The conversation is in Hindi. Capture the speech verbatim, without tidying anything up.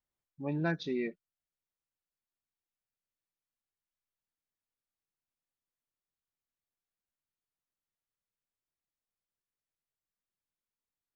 मिलना चाहिए।